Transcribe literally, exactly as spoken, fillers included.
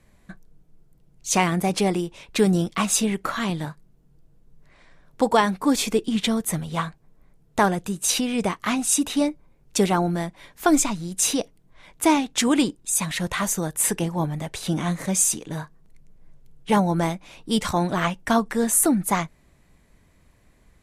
小羊在这里祝您安息日快乐。不管过去的一周怎么样，到了第七日的安息天，就让我们放下一切，在主里享受他所赐给我们的平安和喜乐。让我们一同来高歌颂赞。